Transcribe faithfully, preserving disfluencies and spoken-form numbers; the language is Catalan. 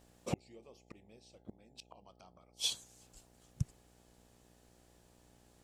Fusió dels primers segments hometàmers.